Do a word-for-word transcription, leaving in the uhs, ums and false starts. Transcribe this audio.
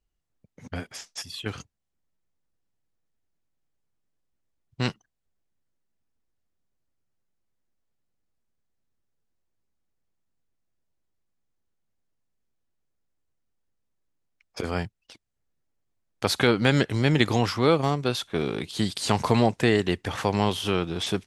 Bah, c'est sûr. Hmm. C'est vrai. Parce que même, même les grands joueurs, hein, parce que, qui, qui ont commenté les performances de ce